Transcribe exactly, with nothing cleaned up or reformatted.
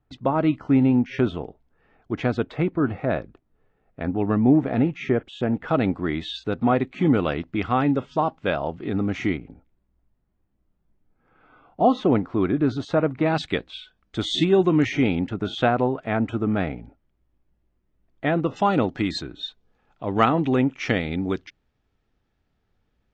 body-cleaning chisel, which has a tapered head and will remove any chips and cutting grease that might accumulate behind the flop valve in the machine. Also included is a set of gaskets to seal the machine to the saddle and to the mane. And the final pieces, a round link chain with